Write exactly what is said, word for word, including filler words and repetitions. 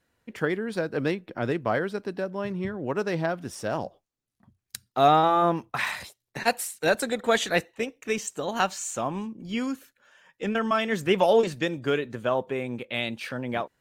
Traders at are they are they buyers at the deadline here? What do they have to sell? Um, that's that's a good question. I think they still have some youth in their minors. They've always been good at developing and churning out